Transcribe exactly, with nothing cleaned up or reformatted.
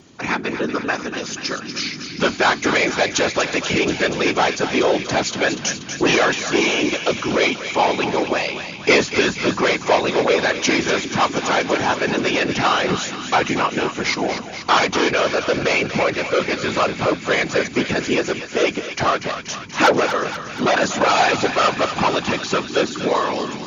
happened in the Methodist Church. The fact remains that just like the kings and Levites of the Old Testament, we are seeing a great falling away. Is this the great falling away that Jesus prophesied would happen in the end times? I do not know for sure. I do know that the main point of focus is on Pope Francis because he is a big target. However, let us rise above the politics of this world.